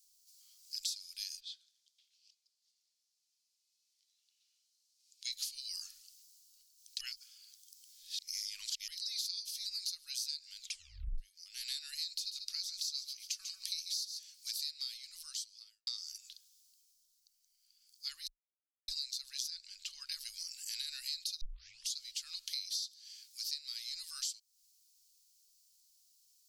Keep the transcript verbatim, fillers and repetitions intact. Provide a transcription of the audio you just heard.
And so it is. Week four. Release all feelings of resentment toward everyone and enter into the presence of eternal peace within my universal higher mind. I release feelings of resentment toward everyone and enter into the presence of eternal peace within my universal